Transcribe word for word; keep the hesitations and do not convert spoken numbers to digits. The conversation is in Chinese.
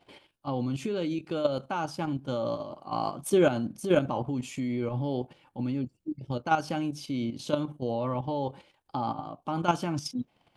啊，我们去了一个大象的啊自然自然保护区，然后我们又去和大象一起生活，然后啊帮大象洗。